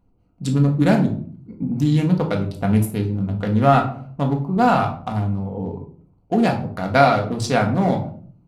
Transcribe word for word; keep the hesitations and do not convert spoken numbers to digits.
自分の裏に ディーエム とかで来たメッセージの中には、まあ、僕が、あの、親とかがロシアの